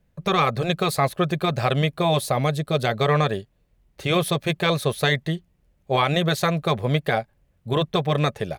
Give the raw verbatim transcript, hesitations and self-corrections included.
ଭାରତର ଆଧୁନିକ ସାଂସ୍କୃତିକ ଧାର୍ମିକ ଓ ସାମାଜିକ ଜାଗରଣରେ ଥିଓସୋଫିକାଲ୍ ସୋସାଇଟି ଓ ଆନି ବେସାନ୍ତଙ୍କ ଭୂମିକା ଗୁରୁତ୍ୱପୂର୍ଣ୍ଣ ଥିଲା ।